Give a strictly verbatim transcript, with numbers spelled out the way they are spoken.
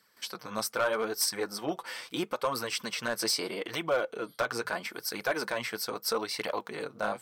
что-то настраивает свет, звук, и потом, значит, начинается серия. Либо так заканчивается. И так заканчивается вот целый сериал, где, да,